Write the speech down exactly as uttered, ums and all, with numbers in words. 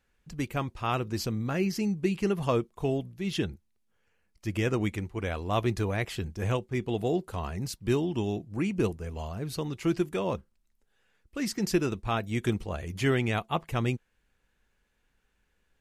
to become part of this amazing beacon of hope called Vision. Together we can put our love into action to help people of all kinds build or rebuild their lives on the truth of God. Please consider the part you can play during our upcoming